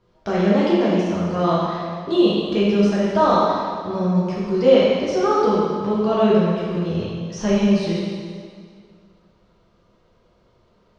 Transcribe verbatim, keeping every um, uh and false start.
た柳なりさんがに提供された、あの、曲で、で、その後ボーカロイドの曲に再編集